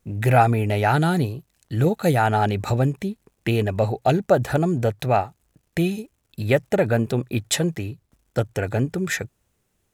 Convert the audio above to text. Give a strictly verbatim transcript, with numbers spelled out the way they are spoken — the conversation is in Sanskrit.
ग्रामीणयानानि लोकयानानि भवन्ति तेन बहु अल्पधनं दत्त्वा ते यत्र गन्तुम् इच्छन्ति तत्र गन्तुं शक्